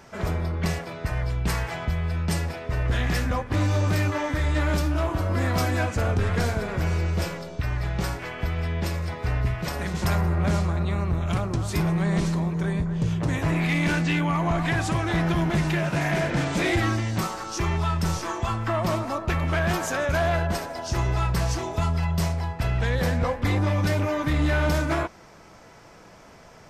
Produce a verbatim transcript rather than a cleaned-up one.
En lo pido de rodillas, no me vayas a dejar. Temprano en la mañana a Lucila me encontré. Me dije a Chihuahua que solito me quedé. Sí, ¿cómo te convenceré? Te lo pido de rodillas.